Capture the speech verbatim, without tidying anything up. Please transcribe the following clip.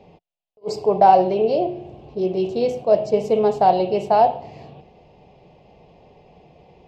उसको डाल देंगे। ये देखिए इसको अच्छे से मसाले के साथ